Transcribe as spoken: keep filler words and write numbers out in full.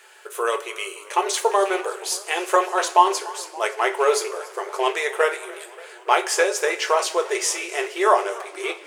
Refer O P B comes from our members and from our sponsors, like Mike Rosenberg from Columbia Credit Union. Mike says they trust what they see and hear on O P B